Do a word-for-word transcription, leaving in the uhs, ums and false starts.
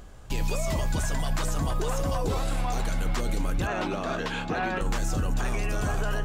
What's up, what's up, what's up, what's up, what's up? I got the plug in my dialogue. I get the rest of them pounds.